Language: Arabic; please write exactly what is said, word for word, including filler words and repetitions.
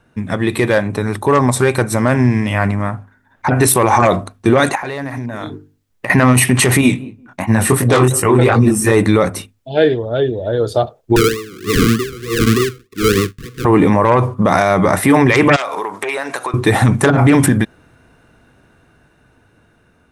من قبل كده انت الكرة المصرية كانت زمان يعني ما حدث ولا حرج. دلوقتي حاليا احنا احنا مش متشافين. احنا شوف الدوري السعودي عامل ازاي دلوقتي، ايوه ايوه ايوه صح. والامارات بقى بقى فيهم لعيبة أوروبية انت كنت بتلعب بيهم في البلاد.